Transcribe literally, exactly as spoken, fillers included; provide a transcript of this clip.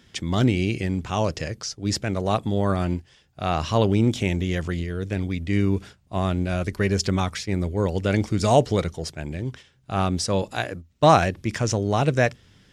money in politics. We spend a lot more on uh, Halloween candy every year than we do on uh, the greatest democracy in the world. That includes all political spending. Um, so, I, but because a lot of that